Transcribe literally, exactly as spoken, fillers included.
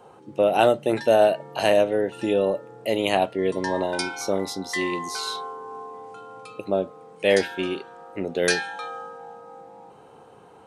but I don't think that I ever feel any happier than when I'm sowing some seeds with my bare feet in the dirt.